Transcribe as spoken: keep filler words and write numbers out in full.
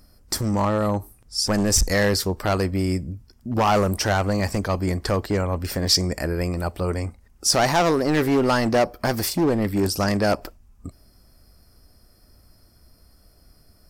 tomorrow, when this airs, will probably be while I'm traveling. I think I'll be in Tokyo and I'll be finishing the editing and uploading. So I have an interview lined up. I have a few interviews lined up.